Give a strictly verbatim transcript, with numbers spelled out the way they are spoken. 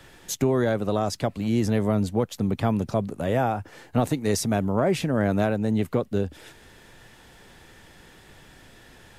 story over the last couple of years, and everyone's watched them become the club that they are. And I think there's some admiration around that. And then you've got the